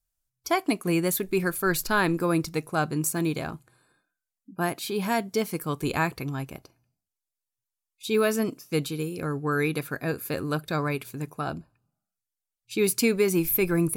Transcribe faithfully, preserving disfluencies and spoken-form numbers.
Technically, this would be her first time going to the club in Sunnydale, but she had difficulty acting like it. She wasn't fidgety or worried if her outfit looked all right for the club. She was too busy figuring